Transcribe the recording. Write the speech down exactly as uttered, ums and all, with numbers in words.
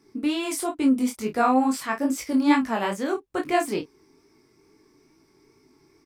बे शपिं डिस्ट्रिक्टआव साखोन सिखोननि आंखालआ जोबोद गाज्रि!